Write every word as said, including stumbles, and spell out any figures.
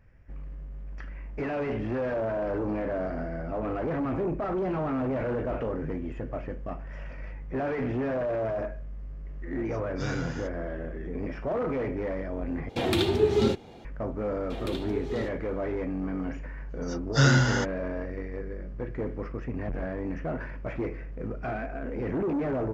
Y la vez era avant la guerra, mais pas bien avant la guerra de quatorze, il ne se passait pas. I la vez hi havia una escola que hi havia qualque proprietera que veien més guai perquè pues cocinera en escola, perquè és lluny de